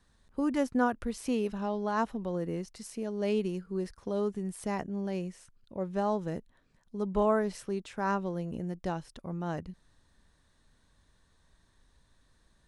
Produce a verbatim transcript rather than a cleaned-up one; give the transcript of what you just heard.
Who does not perceive how laughable it is to see a lady who is clothed in satin lace or velvet laboriously traveling in the dust or mud?